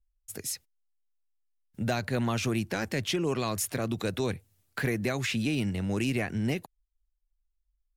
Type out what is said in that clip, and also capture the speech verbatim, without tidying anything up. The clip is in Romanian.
astăzi. Dacă majoritatea celorlalți traducători credeau și ei în nemurirea